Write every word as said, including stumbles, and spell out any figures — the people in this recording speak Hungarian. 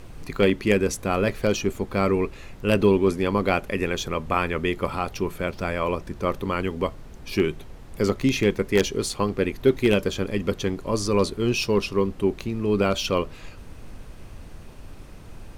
politikai piedesztál legfelső fokáról ledolgoznia magát egyenesen a Bánya-Béka hátsó fertája alatti tartományokba. Sőt, ez a kísérteties összhang pedig tökéletesen egybecseng azzal az önsorsrontó kínlódással,